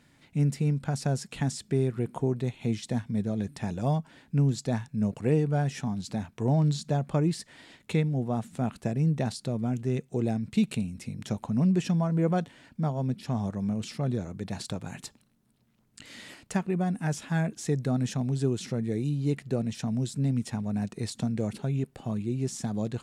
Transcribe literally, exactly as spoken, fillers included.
این تیم پس از کسب رکورد هجده مدال طلا، نوزده نقره و شانزده برنز در پاریس که موفق ترین دستاورد المپیک این تیم تا کنون به شمار می رود، مقام چهارم استرالیا را به دست آورد. تقریباً از هر سه دانش آموز استرالیایی یک دانش آموز نمیتواند استانداردهای پایه سواد